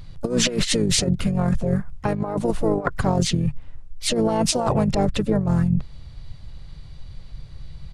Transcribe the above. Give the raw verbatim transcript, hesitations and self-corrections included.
"O Jesu," said King Arthur, "I marvel for what cause ye. Sir Launcelot went out of your mind."